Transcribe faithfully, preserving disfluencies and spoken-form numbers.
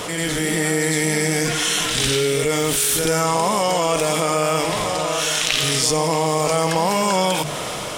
گرفته عالم هزار ما